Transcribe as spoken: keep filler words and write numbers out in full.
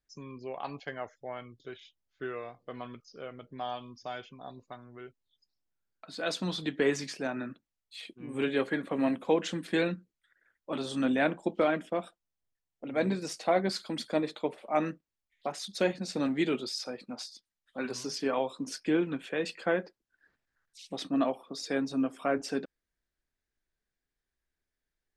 bisschen so anfängerfreundlich für, wenn man mit, äh, mit Malen und Zeichnen anfangen will. Also erstmal musst du die Basics lernen. Ich Mhm. würde dir auf jeden Fall mal einen Coach empfehlen oder so eine Lerngruppe einfach. Weil am Ende Mhm. des Tages kommt es gar nicht drauf an, was du zeichnest, sondern wie du das zeichnest. Weil das Mhm. ist ja auch ein Skill, eine Fähigkeit, was man auch sehr in seiner Freizeit